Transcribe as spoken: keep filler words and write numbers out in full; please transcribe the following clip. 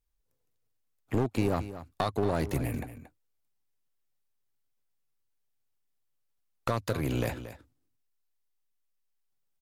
Lukija Aku Laitinen. Katrille.